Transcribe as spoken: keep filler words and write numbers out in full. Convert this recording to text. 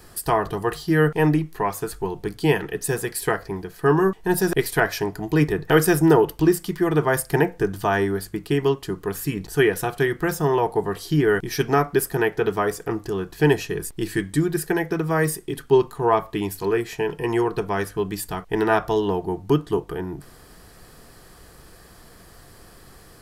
Start over here and the process will begin. It says extracting the firmware and it says extraction completed. Now it says note, please keep your device connected via U S B cable to proceed. So yes, after you press unlock over here, you should not disconnect the device until it finishes. If you do disconnect the device, it will corrupt the installation and your device will be stuck in an Apple logo boot loop. And